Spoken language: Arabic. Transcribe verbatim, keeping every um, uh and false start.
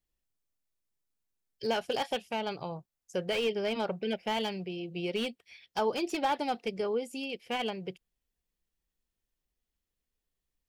لأ، في الآخر فعلًا آه، تصدّقي ده زي ما ربنا فعلًا بي بيريد، أو أنتِ بعد ما بتتجوّزي فعلًا بت